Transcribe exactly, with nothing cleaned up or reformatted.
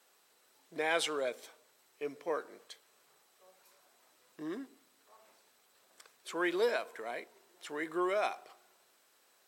Nazareth important? Hmm? It's where he lived, right? It's where he grew up.